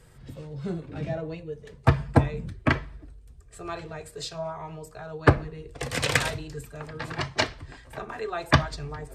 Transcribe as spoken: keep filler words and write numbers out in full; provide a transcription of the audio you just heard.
So I got away with it, okay? Somebody likes the show I Almost Got Away With It. I D Discovery. Somebody likes watching life